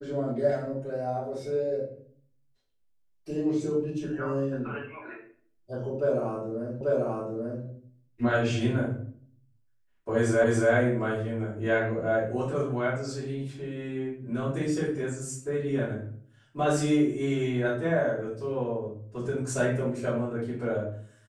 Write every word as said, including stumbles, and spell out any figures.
de uma guerra nuclear, você tem o seu Bitcoin recuperado, né? Recuperado, né? Pois é, pois é, imagina. E agora, outras moedas a gente não tem certeza se teria, né? Mas e, e até eu tô, tô tendo que sair, estão me chamando aqui